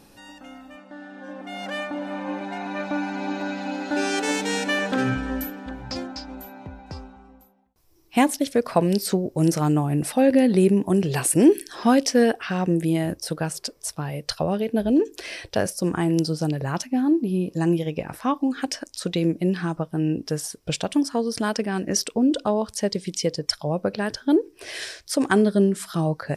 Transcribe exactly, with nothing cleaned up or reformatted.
Herzlich willkommen zu unserer neuen Folge Leben und Lassen. Heute haben wir zu Gast zwei Trauerrednerinnen. Da ist zum einen Susanne Lategan, die langjährige Erfahrung hat, zudem Inhaberin des Bestattungshauses Lategan ist und auch zertifizierte Trauerbegleiterin. Zum anderen Frauke